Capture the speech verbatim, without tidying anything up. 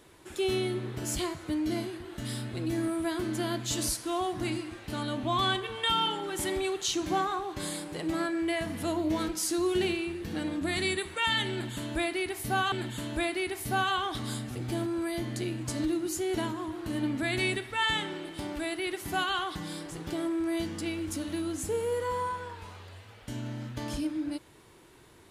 It's happening when you're around, I just go weak. All I want to know is a mutual. Then I never want to leave. And I'm ready to run, ready to fall, ready to fall. Think I'm ready to lose it all. And I'm ready to run, ready to fall. Think I'm ready to lose it all. Keep me